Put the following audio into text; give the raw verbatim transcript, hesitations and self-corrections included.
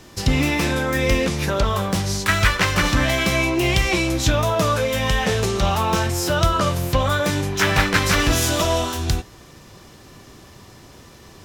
Here it comes, bringing joy and lots of fun. Dragon tinsel.